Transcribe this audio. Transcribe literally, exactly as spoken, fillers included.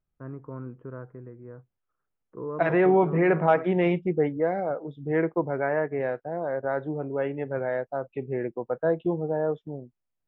पता नहीं कौन चुरा के ले गया। तो अब मैं अरे सोच वो रहा हूँ भेड़ कि भागी नहीं थी भैया। उस भेड़ को भगाया गया था, राजू हलवाई ने भगाया था आपके भेड़ को। पता है क्यों भगाया उसने?